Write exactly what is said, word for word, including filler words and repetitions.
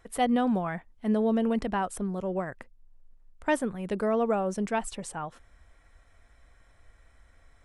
but said no more, and the woman went about some little work. Presently the girl arose and dressed herself.